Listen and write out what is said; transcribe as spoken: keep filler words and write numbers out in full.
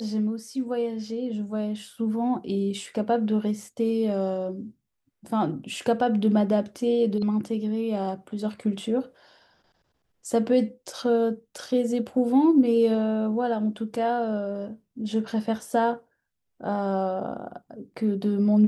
J'aime aussi voyager, je voyage souvent et je suis capable de rester, euh, enfin, je suis capable de m'adapter, de m'intégrer à plusieurs cultures. Ça peut être euh, très éprouvant, mais euh, voilà, en tout cas, euh, je préfère ça euh, que de m'ennuyer